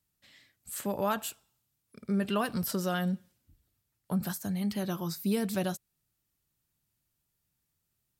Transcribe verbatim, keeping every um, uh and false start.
vor Ort mit Leuten zu sein. Und was dann hinterher daraus wird, wer das